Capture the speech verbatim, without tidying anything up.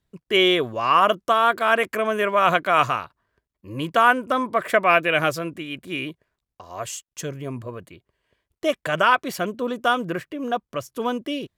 ते वार्ताकार्यक्रमनिर्वाहकाः नितान्तं पक्षपातिनः सन्ति इति आश्चर्यं भवति। ते कदापि सन्तुलितां दृष्टिं न प्रस्तुवन्ति।